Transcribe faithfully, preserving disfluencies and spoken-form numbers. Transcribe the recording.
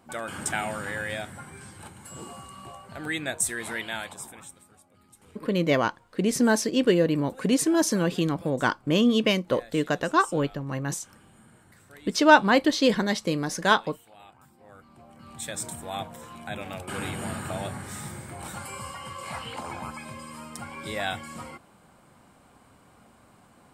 Dark Tower area. I'm reading that series right now. I just finished the first book. 国ではクリスマスイブよりもクリスマスの日の方がメインイベントという方が多いと思います。うちは毎年話していますが、chest flop. I don't know what do you want to call it. Yeah.